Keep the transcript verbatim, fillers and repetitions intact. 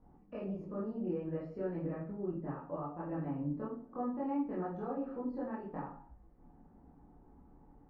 È disponibile in versione gratuita o a pagamento contenente maggiori funzionalità.